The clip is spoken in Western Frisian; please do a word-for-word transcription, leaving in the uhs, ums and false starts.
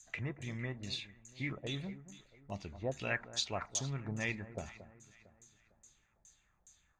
Knipperje middeis hiel even, want it jetlag slacht sûnder genede ta.